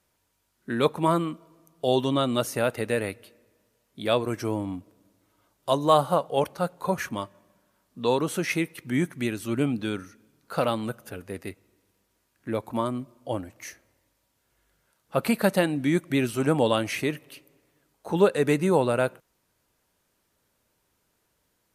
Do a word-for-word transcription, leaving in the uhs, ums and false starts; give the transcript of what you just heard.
Lokman, oğluna nasihat ederek, "Yavrucuğum, Allah'a ortak koşma. Doğrusu şirk büyük bir zulümdür, karanlıktır," dedi. Lokman on üç. Hakikaten büyük bir zulüm olan şirk, kulu ebedi olarak